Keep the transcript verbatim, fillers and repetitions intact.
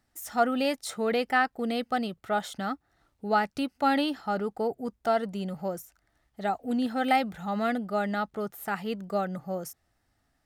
मार्क्सहरूले छोडेका कुनै पनि प्रश्न वा टिप्पणीहरूको उत्तर दिनुहोस् र उनीहरूलाई भ्रमण गर्न प्रोत्साहित गर्नुहोस्।